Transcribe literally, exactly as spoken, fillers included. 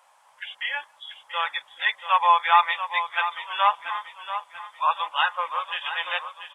gespielt. Da gibt's nichts, aber wir haben jetzt nichts mehr zugelassen, was uns einfach wirklich in den letzten